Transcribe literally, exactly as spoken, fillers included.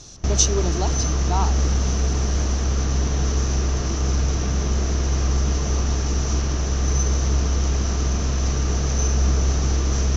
But she would have left him to God.